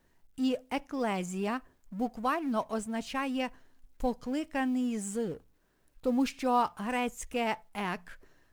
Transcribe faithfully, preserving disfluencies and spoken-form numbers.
І еклезія буквально означає «покликаний з», тому що грецьке «ек»